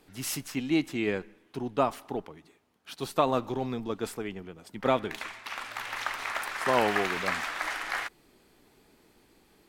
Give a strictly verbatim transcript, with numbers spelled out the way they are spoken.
десятилетие труда в проповеди, что стало огромным благословением для нас. Не правда ведь? Слава Богу, да.